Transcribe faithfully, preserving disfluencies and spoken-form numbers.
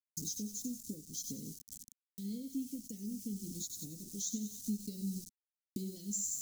Was Gott sich vorgestellt. All die Gedanken, die mich gerade beschäftigen, belasten